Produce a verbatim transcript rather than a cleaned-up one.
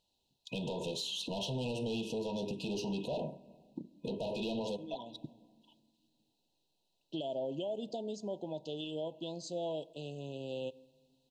Entonces, más o menos me dices dónde te quieres ubicar, partiríamos de plan. Claro, yo ahorita mismo, como te digo, pienso... Eh...